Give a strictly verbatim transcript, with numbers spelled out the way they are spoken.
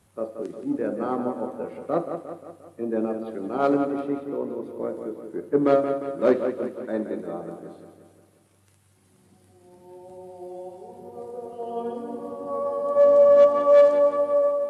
dass durch sie der Name auch der Stadt in der nationalen Geschichte unseres Volkes für immer leuchtend eingegraben ist.